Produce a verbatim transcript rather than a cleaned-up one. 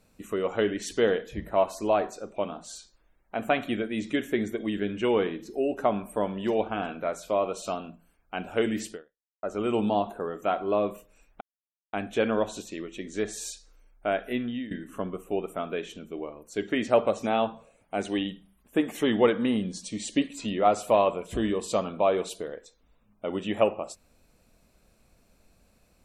you for your Holy Spirit who casts light upon us. And thank you that these good things that we've enjoyed all come from your hand as Father, Son, and Holy Spirit, as a little marker of that love and generosity which exists uh, in you from before the foundation of the world. So please help us now as we think through what it means to speak to you as Father through your Son and by your Spirit. Uh, would you help us?